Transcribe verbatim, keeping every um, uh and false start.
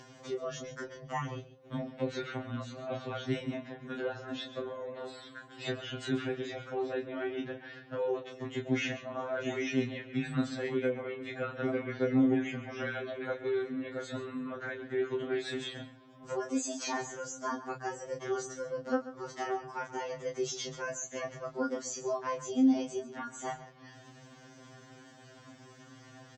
Nieważność dalej, no, pozyskał wniosek o охлаждение, когда, значит, у нас все наши цифры до зеркала заднего вида, вот, по текущим ощущениям бизнеса и индикаторам, ну, в общем, уже, как бы, мне кажется, на крайний переход в рецессию. Вот и сейчас Росстат показывает рост ВВП во втором квартале две тысячи двадцать пятого года всего один и один десятых процента.